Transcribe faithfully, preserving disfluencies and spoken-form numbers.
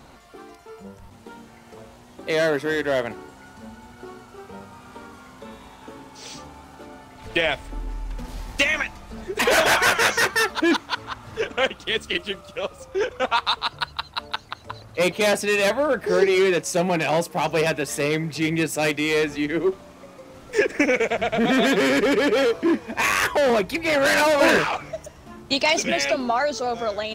Hey Irish, where are you driving? Death. Damn it! I can't get your kills. Hey Cass, did it ever occur to you that someone else probably had the same genius idea as you? Ow! I keep getting ran over! You guys missed a Mars rover lane.